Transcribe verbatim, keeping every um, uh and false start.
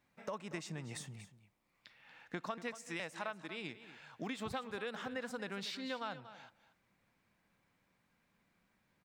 떡이 되시는 예수님. 그 컨텍스트에 사람들이 우리 조상들은 하늘에서 내려온 신령한